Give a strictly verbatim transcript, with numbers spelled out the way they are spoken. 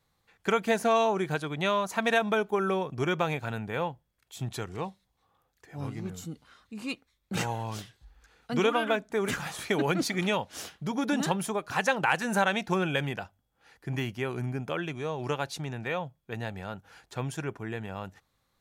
그렇게 해서 우리 가족은요 삼 일에 한 벌꼴로 노래방에 가는데요. 진짜로요? 대박이네요. 와, 이거 진... 이게 와... 아니, 노래방 노래를... 갈 때 우리 가족의 원칙은요 누구든 네? 점수가 가장 낮은 사람이 돈을 냅니다. 근데 이게요 은근 떨리고요 우라가 치미는데요. 왜냐하면 점수를 보려면